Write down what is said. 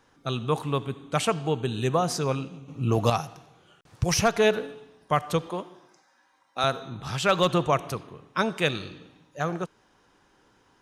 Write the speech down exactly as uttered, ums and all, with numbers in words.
আল বখলু ফি তাশাব্বুহ বিল লিবাস ওয়াল লুগাত, পোশাকের পার্থক্য আর ভাষাগত পার্থক্য। আঙ্কেল এখনকার